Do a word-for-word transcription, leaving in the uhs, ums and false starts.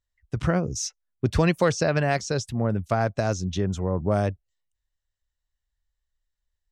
The pros. With twenty-four seven access to more than five thousand gyms worldwide,